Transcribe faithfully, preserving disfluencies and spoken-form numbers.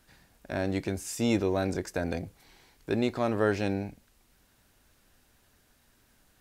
and you can see the lens extending. The Nikon version